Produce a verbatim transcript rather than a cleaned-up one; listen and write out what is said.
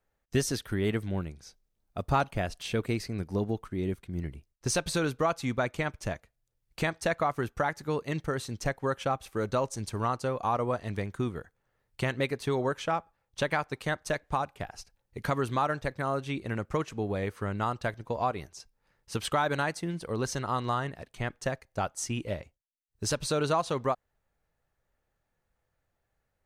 This is Creative Mornings, a podcast showcasing the global creative community. This episode is brought to you by Camp Tech. Camp Tech offers practical, in-person tech workshops for adults in Toronto, Ottawa, and Vancouver. Can't make it to a workshop? Check out the Camp Tech podcast. It covers modern technology in an approachable way for a non-technical audience. Subscribe in iTunes or listen online at camp tech dot c a. This episode is also brought